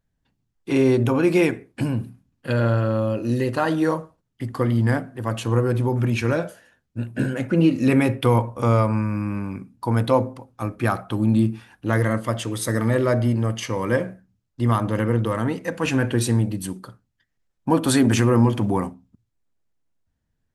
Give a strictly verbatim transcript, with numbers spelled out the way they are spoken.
E dopodiché eh, le taglio piccoline, le faccio proprio tipo briciole e quindi le metto ehm, come top al piatto. Quindi la gra- faccio questa granella di nocciole, di mandorle, perdonami, e poi ci metto i semi di zucca. Molto semplice, però è molto buono.